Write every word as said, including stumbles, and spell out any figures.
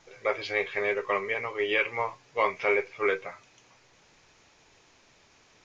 gracias al ingeniero colombiano Guillermo González Zuleta.